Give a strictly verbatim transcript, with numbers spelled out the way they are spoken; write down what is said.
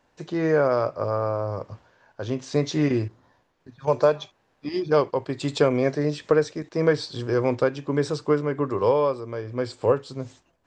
que a, a, a gente sente vontade de, e o apetite aumenta e a gente parece que tem mais é, vontade de comer essas coisas mais gordurosas, mais, mais fortes, né?